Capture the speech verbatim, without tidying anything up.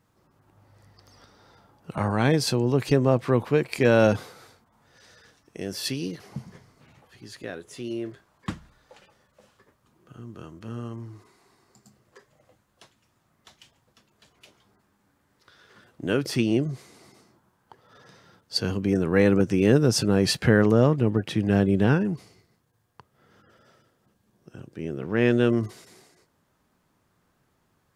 All right, so we'll look him up real quick uh, and see if he's got a team. Boom, boom, boom. No team. So he'll be in the random at the end. That's a nice parallel, number two ninety-nine. That'll be in the random.